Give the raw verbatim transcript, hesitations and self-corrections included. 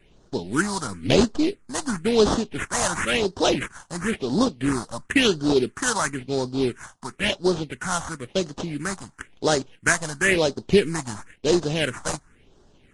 For real to make it, niggas doing shit to stay in the same place and just to look good, appear good, appear like it's going good, but that wasn't the concept of fake it till you make it. Like, back in the day, like the pimp niggas, they used to have a fake